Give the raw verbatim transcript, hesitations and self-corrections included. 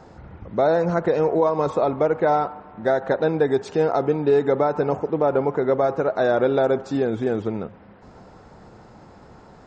bayan haka ‘yan uwa masu albarka ga kaɗan daga cikin abin da ya gabata na hutuba da muka gabatar a yaren larabci yanzu yanzu nan.